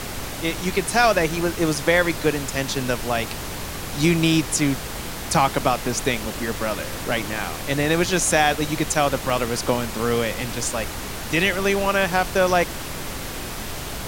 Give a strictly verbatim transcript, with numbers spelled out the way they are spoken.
it, you could tell that he was. It was very good intention of like, you need to talk about this thing with your brother right now. And then it was just sad that like, you could tell the brother was going through it and just like didn't really want to have to like